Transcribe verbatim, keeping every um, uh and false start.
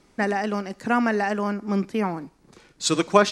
لهم إكراما لهم منطيعون. So the question